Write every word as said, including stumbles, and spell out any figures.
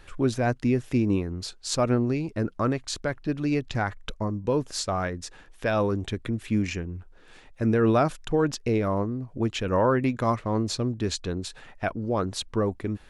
was that the Athenians, suddenly and unexpectedly attacked on both sides, fell into confusion, and their left towards Eion, which had already got on some distance, at once broken.